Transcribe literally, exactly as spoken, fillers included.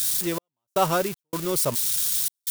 જેવા માંસાહારી છોડનો સમાવેશ